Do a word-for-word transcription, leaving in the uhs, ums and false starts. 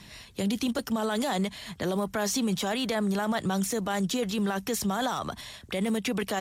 yang ditimpa kemalangan dalam operasi mencari dan menyelamat mangsa banjir di Melaka semalam. Perdana Menteri berkata